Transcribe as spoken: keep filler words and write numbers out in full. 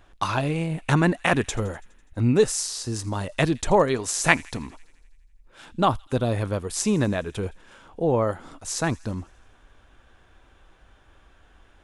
I am an editor, and this is my editorial sanctum. Not that I have ever seen an editor, or a sanctum.